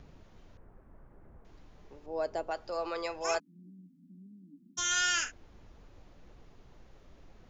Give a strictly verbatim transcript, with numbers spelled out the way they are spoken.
Вот, а потом у него...